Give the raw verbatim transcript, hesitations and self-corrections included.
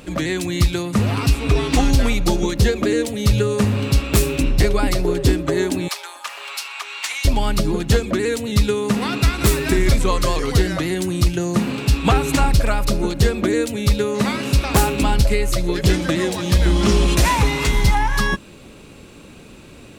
Be wilo, umi bobo jembe wilo. Ewa ingo jembe wilo, imoni go jembe wilo. There is honor jembe wilo, Mastercraft go jembe wilo, Batman Casey go jembe wilo.